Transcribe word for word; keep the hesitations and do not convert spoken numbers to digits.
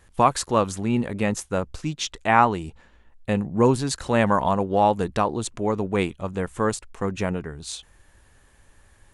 Foxgloves lean against the pleached alley, and roses clamor on a wall that doubtless bore the weight of their first progenitors.